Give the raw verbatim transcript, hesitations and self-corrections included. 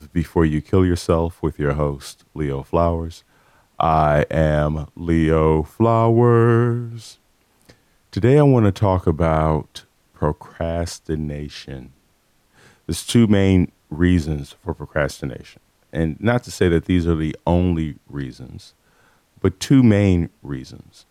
Before You Kill Yourself with your host, Leo Flowers. I am Leo Flowers. Today I want to talk about procrastination. There's two main reasons for procrastination. And not to say that these are the only reasons, but two main reasons.